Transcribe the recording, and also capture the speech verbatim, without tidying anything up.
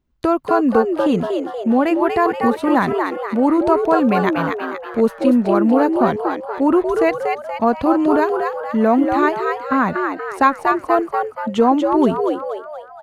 ᱩᱛᱛᱚᱨ ᱠᱷᱚᱱ ᱫᱚᱠᱷᱤᱱ ᱢᱚᱬᱮ ᱜᱚᱴᱟᱝ ᱩᱥᱩᱞᱟᱱ ᱵᱩᱨᱩᱛᱚᱯᱚᱞ ᱢᱮᱱᱟᱜᱼᱟ, ᱯᱚᱪᱷᱤᱢ ᱵᱚᱲᱢᱩᱨᱟ ᱠᱷᱚᱱ ᱯᱩᱨᱩᱵ ᱥᱮᱫ ᱚᱛᱷᱚᱨᱢᱩᱨᱟ, ᱞᱚᱝᱛᱷᱟᱭ ᱟᱨ ᱥᱟᱥᱟᱝ ᱠᱷᱚᱱ ᱡᱚᱢᱯᱩᱭ ᱾